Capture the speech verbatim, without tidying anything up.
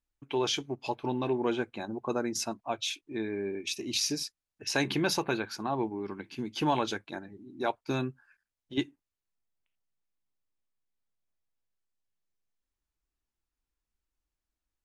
dolaşıp bu patronları vuracak yani. Bu kadar insan aç, e, işte işsiz. E sen kime satacaksın abi bu ürünü? Kim, kim alacak yani? Yaptığın y-